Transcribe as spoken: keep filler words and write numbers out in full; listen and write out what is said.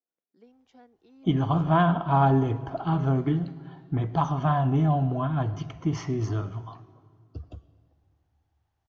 Il revint à Alep aveugle, mais parvint néanmoins à dicter ses œuvres.